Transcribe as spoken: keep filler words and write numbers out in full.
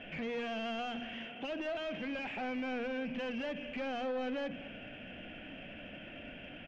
قد أفلح من تزكى وذكر